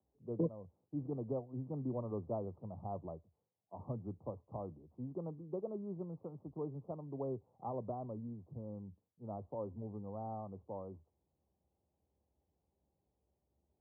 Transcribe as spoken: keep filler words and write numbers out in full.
they're gonna he's gonna get he's gonna be one of those guys that's gonna have like a hundred plus targets. He's gonna be they're gonna use him in certain situations, kind of the way Alabama used him, you know, as far as moving around, as far as